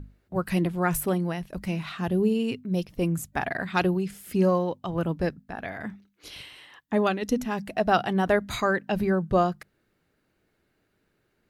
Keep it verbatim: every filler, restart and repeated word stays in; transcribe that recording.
we're kind of wrestling with, okay, how do we make things better? How do we feel a little bit better? I wanted to talk about another part of your book.